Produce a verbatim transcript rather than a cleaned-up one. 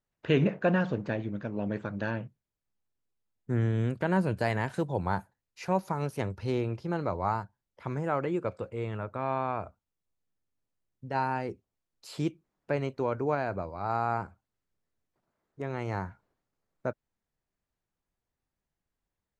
เพลงเนี้ยก็น่าสนใจอยู่เหมือนกันลองไปฟังได้อืมก็น่าสนใจนะคือผมอะชอบฟังเสียงเพลงที่มันแบบว่าทำให้เราได้อยู่กับตัวเองแล้วก็ได้คิดไปในตัวด้วยอะแบบว่ายังไงอะ